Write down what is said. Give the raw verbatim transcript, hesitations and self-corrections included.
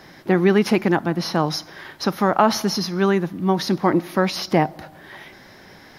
They're really taken up by the cells. So for us, this is really the most important first step